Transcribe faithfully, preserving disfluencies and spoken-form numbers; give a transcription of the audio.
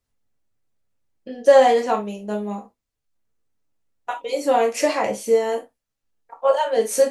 嗯，再来一个小明的吗？小明喜欢吃海鲜，然后他每次